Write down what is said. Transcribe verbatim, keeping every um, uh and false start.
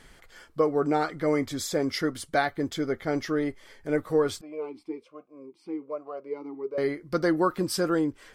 but we're not going to send troops back into the country. And of course, the United States wouldn't say one way or the other, were they? But they were considering